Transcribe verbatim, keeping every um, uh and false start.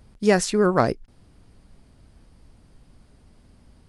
Yes, you were right.